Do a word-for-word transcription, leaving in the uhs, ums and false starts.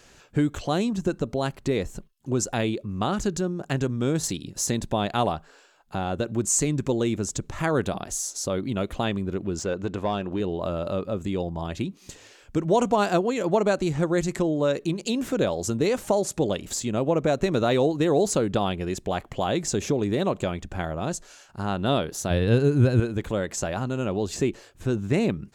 who claimed that the Black Death was a martyrdom and a mercy sent by Allah uh, that would send believers to paradise. So, you know, claiming that it was uh, the divine will uh, of the Almighty. But what about uh, what about the heretical uh, in infidels and their false beliefs? You know, what about them? Are they all? They're also dying of this black plague, so surely they're not going to paradise. Ah, uh, no. So uh, the, the clerics say, ah, oh, no, no, no. Well, you see, for them,